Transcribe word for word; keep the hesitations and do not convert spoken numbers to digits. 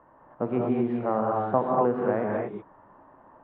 Okay, he's uh, sockless, right?